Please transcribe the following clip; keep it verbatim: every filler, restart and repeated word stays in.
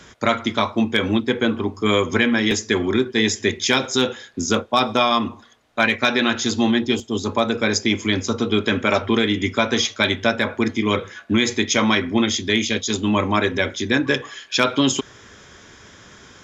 practic acum pe munte, pentru că vremea este urâtă, este ceață, zăpada care cade în acest moment este o zăpadă care este influențată de o temperatură ridicată și calitatea pârtilor nu este cea mai bună și de aici acest număr mare de accidente și atunci